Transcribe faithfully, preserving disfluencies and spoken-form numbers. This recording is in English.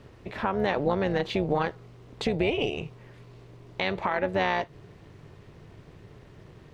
Become that woman that you want to be. And part of that